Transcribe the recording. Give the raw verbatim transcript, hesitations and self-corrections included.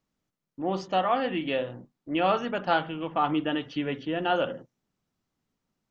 مستراحه دیگه، نیازی به تحقیق و فهمیدن کی به کیه نداره.